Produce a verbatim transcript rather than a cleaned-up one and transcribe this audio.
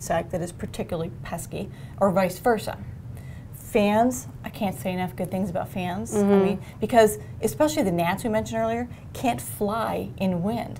insect that is particularly pesky, or vice versa. Fans, I can't say enough good things about fans. Mm-hmm. I mean, because especially the gnats we mentioned earlier can't fly in wind.